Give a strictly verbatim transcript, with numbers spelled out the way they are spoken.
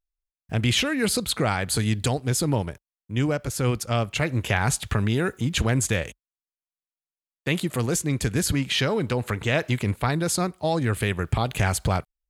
And be sure you're subscribed so you don't miss a moment. New episodes of TritonCast premiere each Wednesday. Thank you for listening to this week's show, and don't forget, you can find us on all your favorite podcast platforms.